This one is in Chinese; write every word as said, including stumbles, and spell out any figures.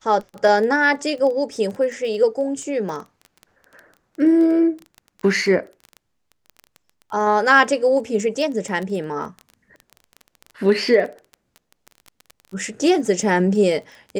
好的，那这个物品会是一个工具吗？嗯，不是，啊、那这个物品是电子产品吗？不是，不是电子产品，